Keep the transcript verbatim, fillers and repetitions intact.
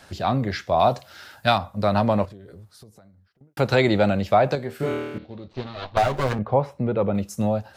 angespart. Ja, und dann haben wir noch die sozusagen Verträge, die werden dann nicht weitergeführt, die produzieren auch weiterhin Kosten, wird aber nichts neu.